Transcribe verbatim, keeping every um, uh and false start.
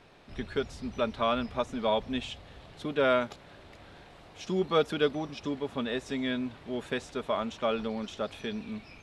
gekürzten Platanen passen überhaupt nicht zu der Stube, zu der guten Stube von Essingen, wo feste Veranstaltungen stattfinden.